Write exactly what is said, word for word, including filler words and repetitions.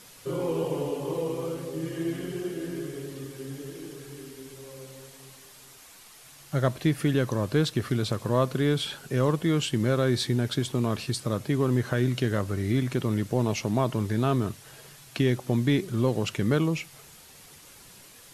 Αγαπητοί φίλοι ακροατές και φίλες ακροάτριες, εόρτιος ημέρα η σύναξης των αρχιστρατήγων Μιχαήλ και Γαβριήλ και των λοιπών ασωμάτων δυνάμεων και η εκπομπή Λόγος και Μέλος